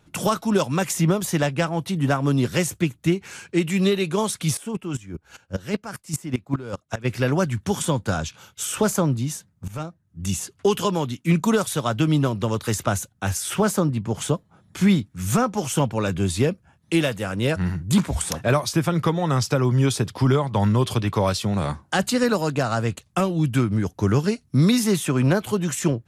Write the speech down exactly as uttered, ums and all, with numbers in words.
Trois couleurs maximum, c'est la garantie d'une harmonie respectée et d'une élégance qui saute aux yeux. Répartissez les couleurs avec la loi du pourcentage. soixante-dix, vingt, dix. Autrement dit, une couleur sera dominante dans votre espace à soixante-dix pour cent, puis vingt pour cent pour la deuxième, et la dernière, mmh. dix pour cent. Alors Stéphane, comment on installe au mieux cette couleur dans notre décoration là ? Attirez le regard avec un ou deux murs colorés, misez sur une introduction